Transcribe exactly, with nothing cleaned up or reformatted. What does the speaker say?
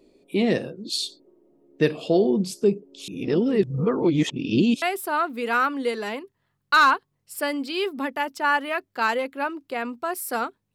is that holds the key सँ विराम लेलनि आ संजीव भट्टाचार्यक कार्यक्रम कैंपस सँ